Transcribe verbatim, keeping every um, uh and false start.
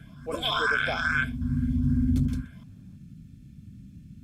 What is the good of that?